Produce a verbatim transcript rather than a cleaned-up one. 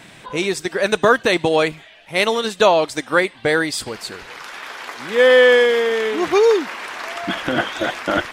He is the and the birthday boy handling his dogs, the great Barry Switzer. Yay! Woohoo!